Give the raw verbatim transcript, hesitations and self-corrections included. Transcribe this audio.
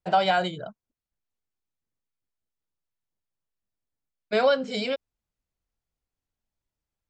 到压力了，没问题，因为